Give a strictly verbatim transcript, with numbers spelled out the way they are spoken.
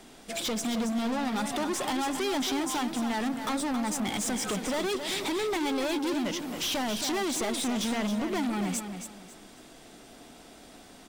küçəsinə düşməli olan avtobus ərazidə yaşayan sakinlərin az olmasına əsas gətirərək həmin məhəlləyə girmir. Şikayətçilər isə sürücülərin bu bəhanəsini